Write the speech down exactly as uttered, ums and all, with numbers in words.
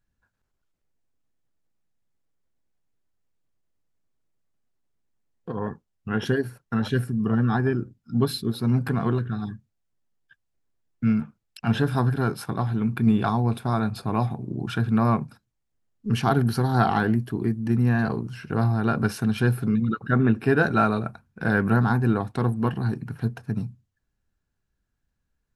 اه، انا شايف انا شايف ابراهيم عادل. بص بص انا ممكن اقول لك على. مم. انا شايف على فكره صلاح اللي ممكن يعوض فعلا صلاح، وشايف ان هو مش عارف بصراحه عائلته ايه الدنيا او شبهها، لا بس انا شايف ان هو لو كمل كده، لا لا لا، آه، ابراهيم عادل لو احترف بره هيبقى في حته تانية.